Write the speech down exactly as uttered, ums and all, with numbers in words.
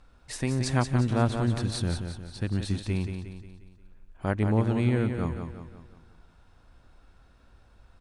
These things happened last winter, sir, said Missus Dean. Hardly more than a year ago.